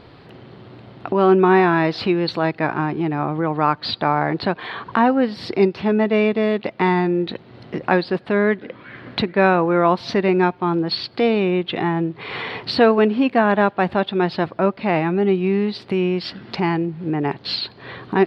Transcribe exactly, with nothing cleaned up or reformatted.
well, in my eyes, he was like a, uh, you know, a real rock star. And so I was intimidated, and I was the third to go. We were all sitting up on the stage, and so when he got up, I thought to myself, okay, I'm going to use these ten minutes. I,